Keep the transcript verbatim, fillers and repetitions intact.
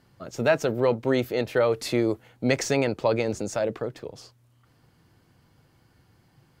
So that's a real brief intro to mixing and plugins inside of Pro Tools.